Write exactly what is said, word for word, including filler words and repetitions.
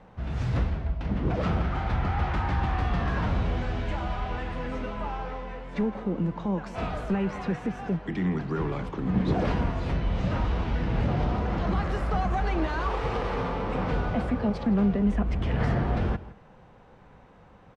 You're caught in the cogs, slaves to a system. We're dealing with real-life criminals. I'd like to start running now! Every girlfriend in London is out to kill us.